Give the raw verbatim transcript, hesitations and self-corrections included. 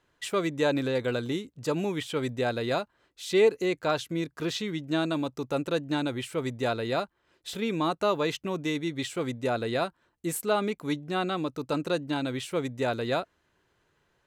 ವಿಶ್ವವಿದ್ಯಾನಿಲಯಗಳಲ್ಲಿ ಜಮ್ಮು ವಿಶ್ವವಿದ್ಯಾಲಯ, share A Kashmir ಕೃಷಿ ವಿಜ್ಞಾನ ಮತ್ತು ತಂತ್ರಜ್ಞಾನ ವಿಶ್ವವಿದ್ಯಾಲಯ, ಶ್ರೀ ಮಾತಾ ವೈಷ್ಣೋ ದೇವಿ ವಿಶ್ವವಿದ್ಯಾಲಯ, ಇಸ್ಲಾಮಿಕ್ ವಿಜ್ಞಾನ ಮತ್ತು ತಂತ್ರಜ್ಞಾನ ವಿಶ್ವವಿದ್ಯಾಲಯ,